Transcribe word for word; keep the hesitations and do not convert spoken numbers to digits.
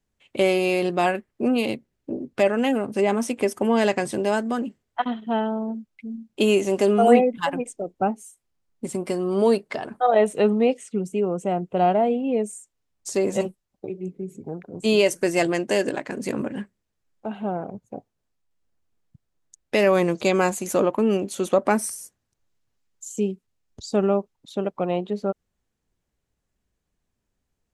El bar eh, Perro Negro, se llama así, que es como de la canción de Bad Bunny. Ajá. Y dicen que es No muy he ido con caro. mis papás. Dicen que es muy caro. No, es, es muy exclusivo, o sea, entrar ahí es, Sí, es sí. muy difícil, Y entonces. especialmente desde la canción, ¿verdad? Ajá, o sea, Pero bueno, ¿qué más? Y solo con sus papás. sí, solo, solo con ellos.